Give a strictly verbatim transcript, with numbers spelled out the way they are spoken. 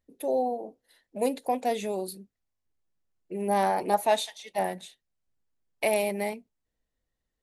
muito, muito contagioso na, na faixa de idade. É, né?